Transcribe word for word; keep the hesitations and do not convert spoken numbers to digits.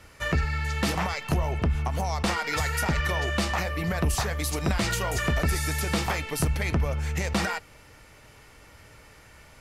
Your micro, I'm hard body like Tycho. Heavy metal Chevys with nitro. Addicted to the vapors of paper, hypnotic.